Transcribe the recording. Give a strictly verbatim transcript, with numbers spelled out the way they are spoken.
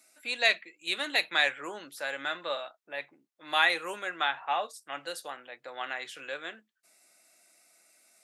Feel like even like my rooms, I remember like my room in my house, not this one, like the one I used to live in.